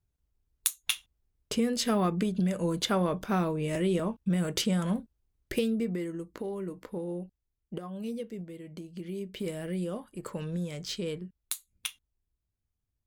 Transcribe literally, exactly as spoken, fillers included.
Tyen cawa abic me o cawa apar wiye aryo me otyeno, piny bedo lapor lapor dok ngece bedo digri pyera aryo i kom mia acel.